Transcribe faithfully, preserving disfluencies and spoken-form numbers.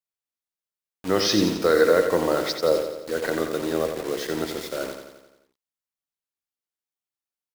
No s'hi integrà com a estat, ja que no tenia la població necessària.